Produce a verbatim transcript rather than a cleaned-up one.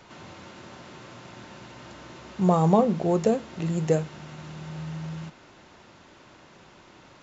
мама года лида